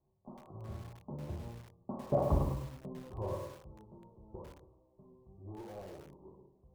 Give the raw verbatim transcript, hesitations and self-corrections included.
Cut. Cut. We're all